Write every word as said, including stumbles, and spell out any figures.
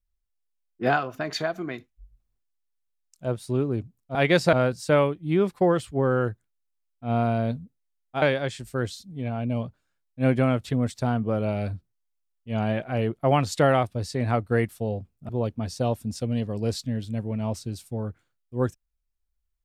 Yeah, well, thanks for having me. Absolutely. I guess uh, so. You, of course, were. Uh, I I should first, you know, I know, I know, we don't have too much time, but uh, you know, I I, I want to start off by saying how grateful people like myself and so many of our listeners and everyone else is for the work